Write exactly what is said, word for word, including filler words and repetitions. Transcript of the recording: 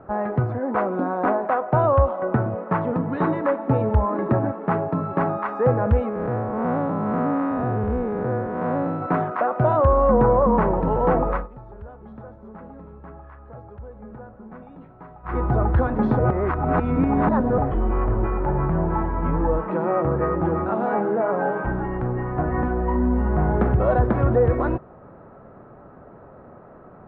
Turn on light. Papa, oh, you really make me wonder. Say na me. Papa, oh, it's unconditional. I know you are God and you are love, but I still did one.